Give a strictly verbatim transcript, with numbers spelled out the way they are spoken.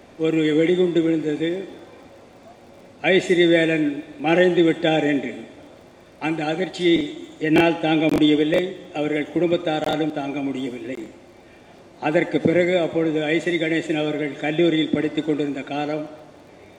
ஒரு வெடிகுண்டு விழுந்தது, ஐஸ்ரீவேலன் மறைந்து விட்டார் என்று. அந்த அதிர்ச்சியை என்னால் தாங்க முடியவில்லை, அவர்கள் குடும்பத்தாராலும் தாங்க முடியவில்லை. அதற்கு பிறகு அப்பொழுது ஐஸ்ரீ கணேசன் அவர்கள் கல்லூரியில் படித்து கொண்டிருந்த காலம்,